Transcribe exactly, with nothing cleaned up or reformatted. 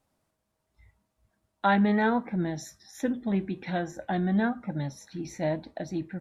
"I'm an alchemist simply because I'm an alchemist," he said as he prepared